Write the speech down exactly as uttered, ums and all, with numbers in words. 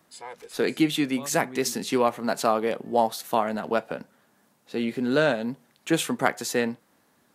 So it gives you the exact distance you are from that target whilst firing that weapon. So you can learn just from practicing